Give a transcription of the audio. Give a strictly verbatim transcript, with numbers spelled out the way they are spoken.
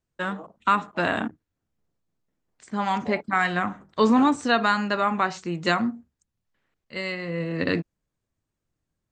Ah be. Tamam pekala. O zaman sıra bende, ben başlayacağım. Ee,